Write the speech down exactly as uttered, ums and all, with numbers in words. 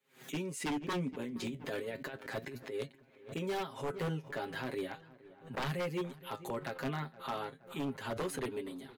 ᱤᱧ ᱥᱤᱞᱯᱤᱧ ᱵᱟᱹᱧ ᱡᱷᱤᱡ ᱫᱟᱲᱮᱭᱟᱠᱟᱫ ᱠᱷᱟᱹᱛᱤᱨ ᱛᱮ ᱤᱧᱟᱹᱜ ᱦᱳᱴᱮᱞ ᱠᱟᱸᱫᱷᱟ ᱨᱮᱭᱟᱜ ᱵᱟᱦᱨᱮ ᱨᱤᱧ ᱟᱠᱚᱴ ᱟᱠᱟᱱᱟ ᱟᱨ ᱤᱧ ᱫᱷᱟᱫᱚᱥ ᱨᱮ ᱢᱤᱱᱟᱹᱧᱟ ᱾